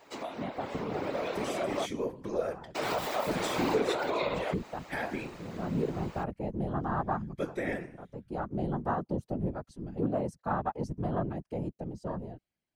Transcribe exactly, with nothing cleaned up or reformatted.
The issue of blood. She was calm, happy. Hirveän tärkeää, että meillä on A V A. But then, meillä on valtuuston hyväksymä yleiskaava ja sitten meillä on näitä kehittämisohjelmia.